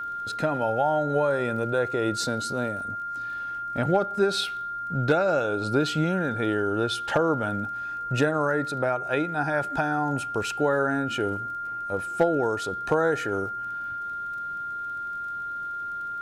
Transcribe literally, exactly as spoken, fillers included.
It's come a long way in the decades since then. And what this does, this unit here, this turbine, generates about eight and a half pounds per square inch of, of force, of pressure,